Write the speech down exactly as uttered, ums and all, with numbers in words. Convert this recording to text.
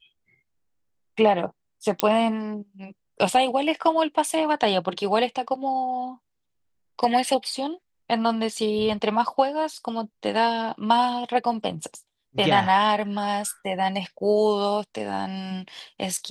Claro, se pueden, o sea, igual es como el pase de batalla, porque igual está como, como esa opción en donde si entre más juegas, como te da más recompensas. Te dan Ya. armas, te dan escudos, te dan